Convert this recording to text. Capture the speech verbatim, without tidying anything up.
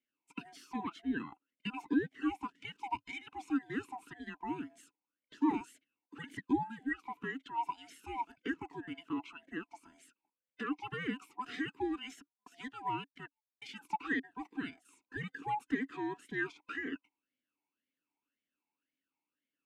Thanks so much, Mia. It is all perfect gives you the eighty percent lessons in your brains. Plus, Quincy only works with factories that use safe and ethical manufacturing practices. Healthy bags with high-quality cells you derive your patients to patent with Quince. Go to quince dot com slash pack.